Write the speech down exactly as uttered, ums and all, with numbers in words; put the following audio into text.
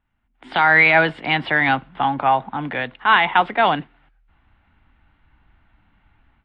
Sorry, I was answering a phone call. I'm good. Hi, how's it going?